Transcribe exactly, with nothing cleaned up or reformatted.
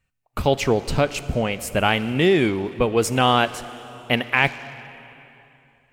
cultural touch points that I knew, but was not an act